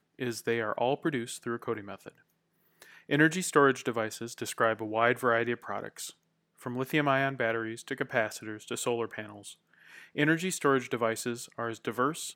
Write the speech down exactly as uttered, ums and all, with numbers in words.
is they are all produced through a coating method. Energy storage devices describe a wide variety of products, from lithium-ion batteries to capacitors to solar panels. Energy storage devices are as diverse